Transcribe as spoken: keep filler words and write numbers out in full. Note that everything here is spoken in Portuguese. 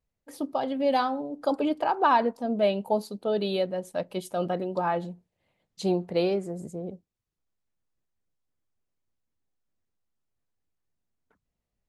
Isso pode virar um campo de trabalho também, consultoria dessa questão da linguagem de empresas e